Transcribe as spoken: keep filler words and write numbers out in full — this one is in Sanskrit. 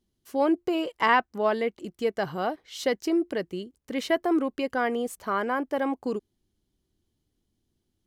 फोन् पे ऐप् वालेट् इत्यतः शचिं प्रति त्रिशतं रूप्यकाणि स्थानान्तरं कुरु।